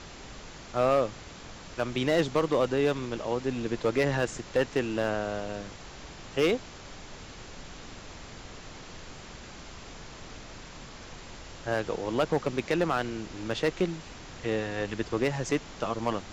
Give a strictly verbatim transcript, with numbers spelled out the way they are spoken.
اه كان بيناقش برضو قضية من القواضي اللي بتواجهها الستات ال ايه. آه والله هو كان بيتكلم عن المشاكل آه، اللي بتواجهها ست أرملة.